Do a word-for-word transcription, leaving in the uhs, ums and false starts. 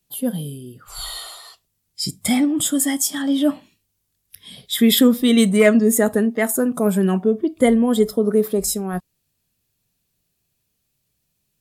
et pff, j'ai tellement de choses à dire les gens. Je fais chauffer les D M de certaines personnes quand je n'en peux plus tellement j'ai trop de réflexions à faire.